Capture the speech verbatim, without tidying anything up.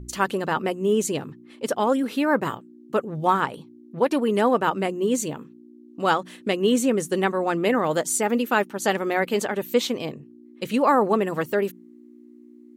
talking about magnesium. It's all you hear about. But why? What do we know about magnesium? Well, magnesium is the number one mineral that seventy-five percent of Americans are deficient in. If you are a woman over thirty...